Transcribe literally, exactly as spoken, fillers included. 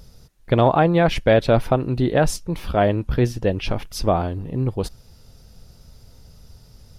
Genau ein Jahr später fanden die ersten freien Präsidentschaftswahlen in Russland.